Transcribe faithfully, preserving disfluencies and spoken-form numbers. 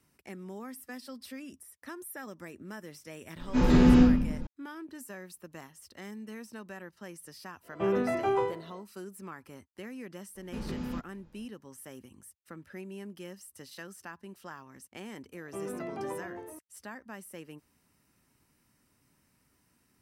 and more special treats. Come celebrate Mother's Day at Whole Foods Market. Mom deserves the best, and there's no better place to shop for Mother's Day than Whole Foods Market. They're your destination for unbeatable savings, from premium gifts to show-stopping flowers and irresistible desserts. Start by saving